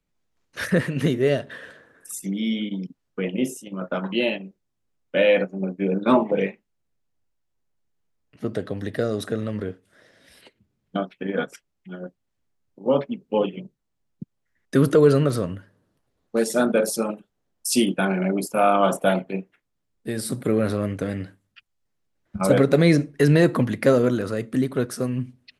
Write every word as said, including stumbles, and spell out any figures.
Ni idea. Sí, buenísima también. Pero se me olvidó el nombre. Puta, complicado buscar el nombre. No, qué dirás. A ver, Rocky Pollo. ¿Te gusta Wes Anderson? Wes Anderson. Sí, también me gustaba bastante. Es súper buena esa banda también. O A sea, pero ver, también es, es medio complicado verle. O sea, hay películas que son